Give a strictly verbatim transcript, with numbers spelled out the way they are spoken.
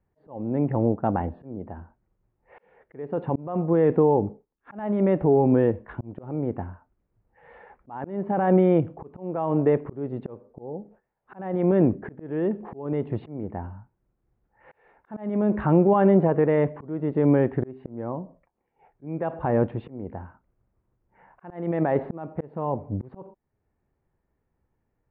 없는 경우가 많습니다. 그래서 전반부에도 하나님의 도움을 강조합니다. 많은 사람이 고통 가운데 부르짖었고 하나님은 그들을 구원해 주십니다. 하나님은 간구하는 자들의 부르짖음을 들으시며 응답하여 주십니다. 하나님의 말씀 앞에서 무섭